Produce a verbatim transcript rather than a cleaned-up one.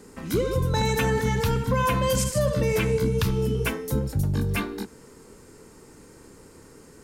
You made a little promise to me.